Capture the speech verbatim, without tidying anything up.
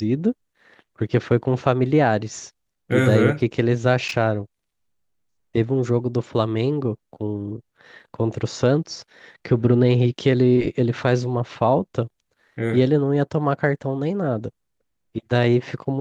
ido, porque foi com familiares. E daí o Aham. que que eles acharam? Teve um jogo do Flamengo com, contra o Santos, que o Bruno Henrique ele, ele faz uma falta e Ah, ele não ia tomar cartão nem nada. E daí ficou